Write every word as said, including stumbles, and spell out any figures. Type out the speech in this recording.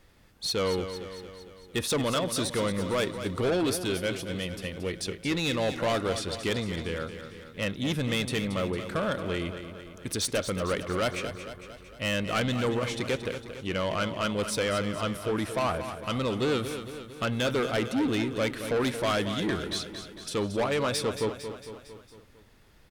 So if someone else is going right, the goal is to eventually maintain weight. So any and all progress is getting me there. And even maintaining my weight currently, it's a step in the right direction. And I'm in no rush to get there. You know, I'm, I'm let's say I'm, I'm forty-five. I'm going to live another, ideally, like forty-five years. So why am I so focused?